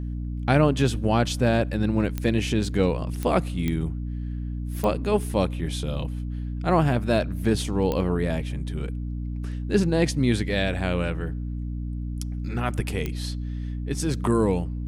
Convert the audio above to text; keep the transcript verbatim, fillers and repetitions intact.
I don't just watch that and then when it finishes go, oh, fuck you. Fuck, go fuck yourself. I don't have that visceral of a reaction to it. This next music ad, however, not the case. It's this girl